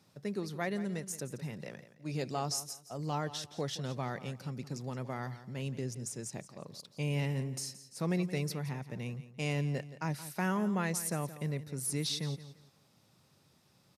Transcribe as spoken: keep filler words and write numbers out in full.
I think it was right in the midst of the pandemic. We had lost a large portion of our income because one of our main businesses had closed. And so many things were happening. And I found myself in a position